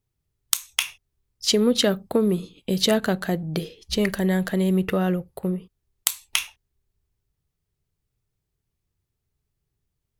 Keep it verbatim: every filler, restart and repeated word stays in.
Kimu kya kkumi eky'akakadde kyenkanankana emitwalo kkumi.